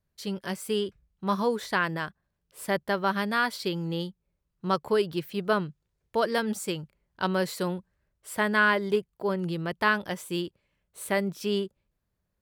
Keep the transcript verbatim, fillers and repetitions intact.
ꯁꯤꯡ ꯑꯁꯤ ꯃꯍꯧꯁꯥꯅ ꯁꯇꯚꯥꯍꯅꯁꯤꯡꯅꯤ, ꯃꯈꯣꯏꯒꯤ ꯐꯤꯚꯝ, ꯄꯣꯠꯂꯝꯁꯤꯡ ꯑꯃꯁꯨꯡ ꯁꯅꯥ ꯂꯤꯛ ꯀꯣꯟꯒꯤ ꯃꯇꯥꯡ ꯑꯁꯤ ꯁꯟꯆꯤ